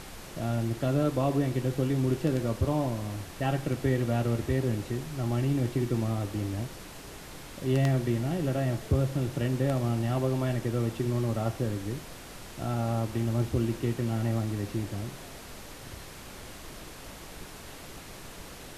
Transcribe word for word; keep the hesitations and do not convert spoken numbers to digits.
அந்த கதை பாபு என்கிட்ட சொல்லி முடித்ததுக்கப்புறம் கேரக்டர் பேர் வேறு ஒரு பேர் இருந்துச்சு. நான் மணின்னு வச்சுக்கிட்டுமா அப்படின்னேன். ஏன் அப்படின்னா, இல்லைடா என் பர்சனல் ஃப்ரெண்டு, அவன் ஞாபகமாக எனக்கு ஏதோ வச்சுக்கணுன்னு ஒரு ஆசை இருக்குது அப்படின்ற மாதிரி சொல்லி கேட்டு நானே வாங்கி வச்சுக்கிட்டேன்.